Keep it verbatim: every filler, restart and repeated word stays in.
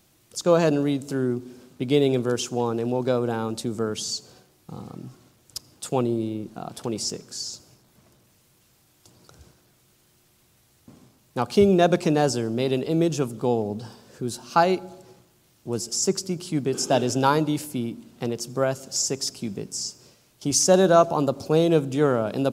Let's go ahead and read through beginning in verse one, and we'll go down to verse um, twenty, uh, twenty-six. Now King Nebuchadnezzar made an image of gold whose height was sixty cubits, that is ninety feet, and its breadth six cubits. He set it up on the plain of Dura in the